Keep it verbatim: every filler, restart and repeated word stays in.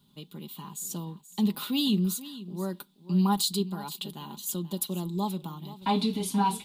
pretty fast. So, and the creams work much deeper after that. So that's what I love about it. I do this mask